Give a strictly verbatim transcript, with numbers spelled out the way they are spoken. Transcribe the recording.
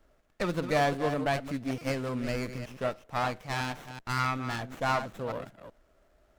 Hey, what's up, guys? Welcome back to the Halo Mega Construct Podcast. I'm Matt Salvatore.